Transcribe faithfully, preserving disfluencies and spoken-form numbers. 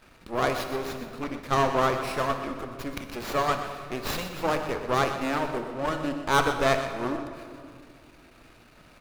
Bryce Wilson, including Kyle Wright, Sean Newcomb, Tuki Toussaint. It seems like that right now, the one out of that group